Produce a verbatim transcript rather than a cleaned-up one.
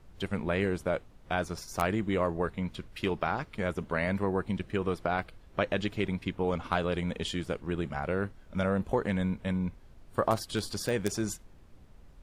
different layers that as a society we are working to peel back. As a brand, we're working to peel those back by educating people and highlighting the issues that really matter and that are important. And, and for us just to say this is